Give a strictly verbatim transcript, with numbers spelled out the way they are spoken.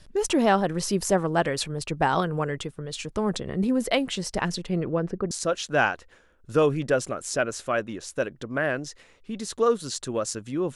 Mister Hale had received several letters from Mister Bell and one or two from Mister Thornton, and he was anxious to ascertain at once a good such that, though he does not satisfy the aesthetic demands, he discloses to us a view of